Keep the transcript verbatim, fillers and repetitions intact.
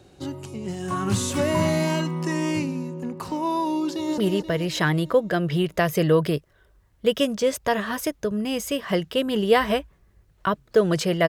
मेरी परेशानी को गंभीरता से लोगे, लेकिन जिस तरह से तुमने इसे हल्के में लिया है, अब तो मुझे